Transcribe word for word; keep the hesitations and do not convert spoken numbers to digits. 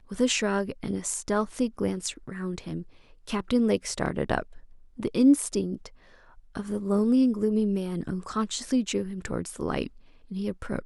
With a shrug and a stealthy glance round him, Captain Lake started up. The instinct of the lonely and gloomy man unconsciously drew him towards the light, and he approached.